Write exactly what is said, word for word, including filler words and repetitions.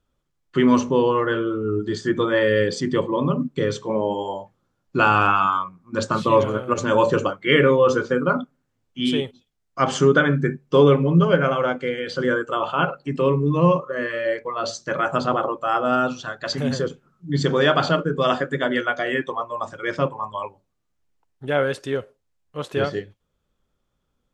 Fuimos por el distrito de City of London, que es como la, donde están Sí, todos los, los eh, negocios banqueros, etcétera. Y sí. absolutamente todo el mundo era la hora que salía de trabajar y todo el mundo eh, con las terrazas abarrotadas, o sea, casi ni se, ni se podía pasar de toda la gente que había en la calle tomando una cerveza o tomando algo. Ya ves, tío. Sí, Hostia. sí.